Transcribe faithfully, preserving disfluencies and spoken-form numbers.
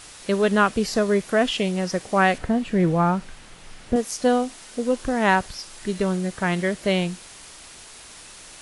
It would not be so refreshing as a quiet country walk, but still it would perhaps be doing the kinder thing.